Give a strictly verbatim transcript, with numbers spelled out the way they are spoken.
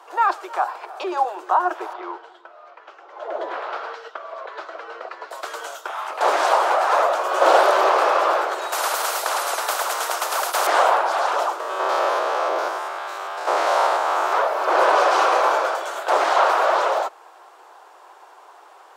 ginnastica e un barbecue.